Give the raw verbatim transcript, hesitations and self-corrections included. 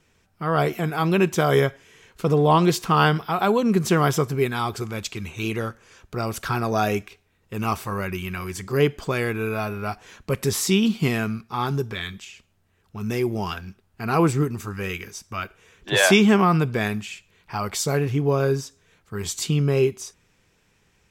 All right. And I'm going to tell you, for the longest time, I, I wouldn't consider myself to be an Alex Ovechkin hater, but I was kind of like, enough already. You know, he's a great player, da, da, da, da. But to see him on the bench when they won, and I was rooting for Vegas, but to yeah. see him on the bench, how excited he was for his teammates,